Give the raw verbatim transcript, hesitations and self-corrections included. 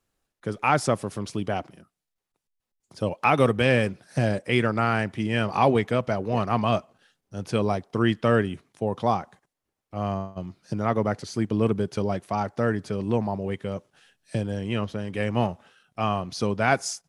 because I suffer from sleep apnea. So I go to bed at eight or nine p.m. I'll wake up at one. I'm up until like three thirty, four o'clock. Um, and then I'll go back to sleep a little bit till like five thirty till little mama wake up. And then, you know what I'm saying, game on. Um, so that's